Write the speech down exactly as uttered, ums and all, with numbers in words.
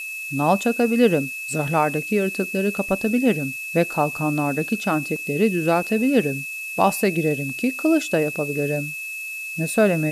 Nal çakabilirim, zırhlardaki yırtıkları kapatabilirim ve kalkanlardaki çentikleri düzeltebilirim. Bahse girerim ki kılıç da yapabilirim. Ne söylemeye